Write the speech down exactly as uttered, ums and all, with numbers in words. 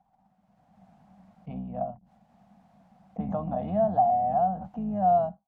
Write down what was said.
Thì, ờ, thì tôi nghĩ á là á cái, ơ